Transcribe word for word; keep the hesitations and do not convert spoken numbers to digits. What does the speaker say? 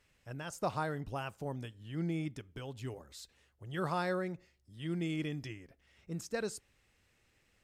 And that's the hiring platform that you need to build yours. When you're hiring, you need Indeed. Instead of